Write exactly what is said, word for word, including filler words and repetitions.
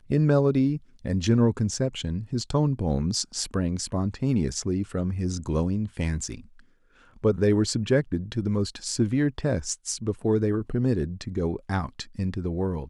In melody and general conception, his tone poems sprang spontaneously from his glowing fancy, but they were subjected to the most severe tests before they were permitted to go out into the world.